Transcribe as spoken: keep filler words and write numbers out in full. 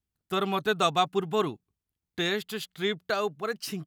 ଡାକ୍ତର ମତେ ଦବା ପୂର୍ବରୁ ଟେଷ୍ଟ ଷ୍ଟ୍ରିପ୍‌ଟା ଉପରେ ଛିଙ୍କ